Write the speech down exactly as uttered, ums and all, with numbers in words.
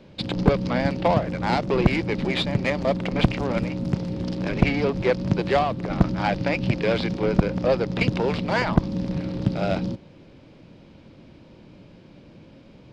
man for it. And I believe if we send him up to Mister Rooney, that he'll get the job done. I think he does it with uh, other peoples now. Uh,